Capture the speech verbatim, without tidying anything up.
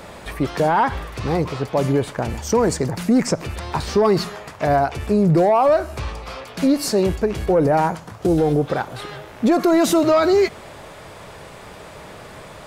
ficar, né? Então você pode diversificar em ações, renda fixa, ações é, em dólar e sempre olhar o longo prazo. Dito isso, Doni...